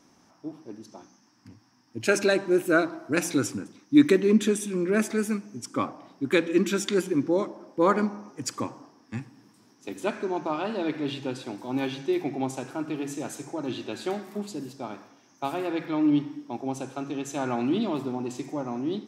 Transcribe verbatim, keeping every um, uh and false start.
Uf, er is gone. It's just like with uh, restlessness. You get interested in restlessness, it's gone. You get interested in boredom, it's gone. Hein? C'est exactement pareil avec l'agitation. Quand on est agité et qu'on commence à être intéressé à c'est quoi l'agitation, pouf, ça disparaît. Pareil avec l'ennui. Quand on commence à être intéressé à l'ennui, on va se demander c'est quoi l'ennui,